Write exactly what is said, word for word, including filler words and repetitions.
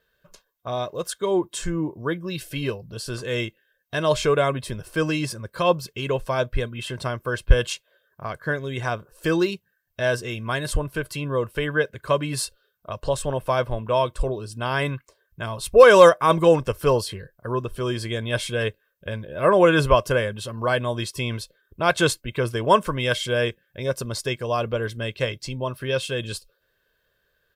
Uh, let's go to Wrigley Field. This is a N L showdown between the Phillies and the Cubs, eight oh five p m Eastern time first pitch. Uh, currently, we have Philly as a minus one fifteen road favorite. The Cubbies, uh, plus one oh five home dog. Total is nine. Now, spoiler, I'm going with the Phils here. I rode the Phillies again yesterday, and I don't know what it is about today. I'm just I'm riding all these teams, not just because they won for me yesterday. I think that's a mistake a lot of bettors make. Hey, team won for yesterday, just